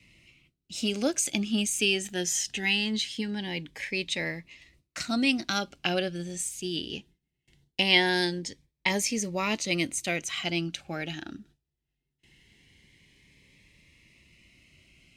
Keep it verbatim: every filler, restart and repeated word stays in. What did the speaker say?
he looks and he sees this strange humanoid creature coming up out of the sea. And as he's watching, it starts heading toward him.